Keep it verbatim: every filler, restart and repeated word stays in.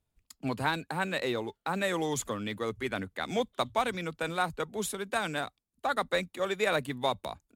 Mutta hän, hän, ei ollut, hän ei ollut uskonut niin kuin ei ollut pitänytkään. Mutta pari minuutin lähtöä bussi oli täynnä ja takapenkki oli vieläkin vapaa.